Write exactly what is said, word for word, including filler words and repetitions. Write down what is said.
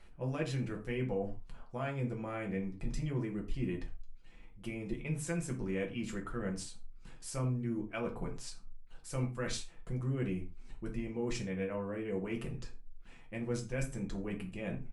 a legend or fable, lying in the mind and continually repeated, gained insensibly at each recurrence some new eloquence, some fresh congruity with the emotion it had already awakened, and was destined to wake again,